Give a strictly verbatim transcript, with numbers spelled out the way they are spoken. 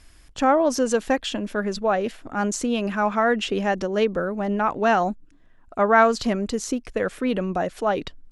Charles's affection for his wife, on seeing how hard she had to labor when not well, aroused him to seek their freedom by flight.